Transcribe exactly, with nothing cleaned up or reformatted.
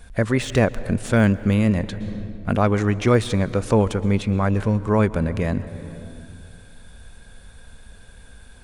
Every step confirmed me in it, and I was rejoicing at the thought of meeting my little Gräuben again.